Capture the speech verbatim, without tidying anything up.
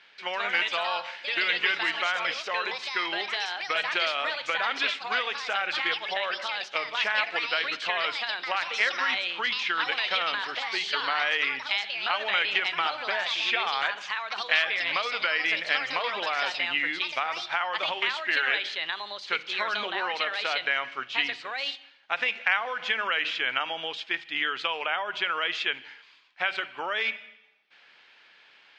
This morning, it's all doing good. We finally started school, but uh, but I'm just real excited to be a part of chapel today because, like every preacher that comes or speaker my age, I want to give my best shot at motivating and mobilizing you by the power of the Holy Spirit to turn the world upside down for Jesus. I think our generation, I'm almost fifty years old, our generation has a great